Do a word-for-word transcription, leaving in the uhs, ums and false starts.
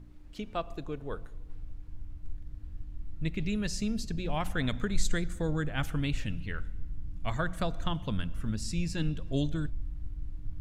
Keep up the good work. Nicodemus seems to be offering a pretty straightforward affirmation here, a heartfelt compliment from a seasoned, older